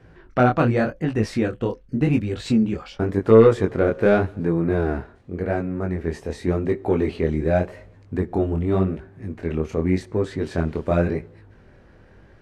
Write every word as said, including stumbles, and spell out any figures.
para paliar el desierto de vivir sin Dios. Ante todo se trata de una gran manifestación de colegialidad, de comunión entre los obispos y el Santo Padre.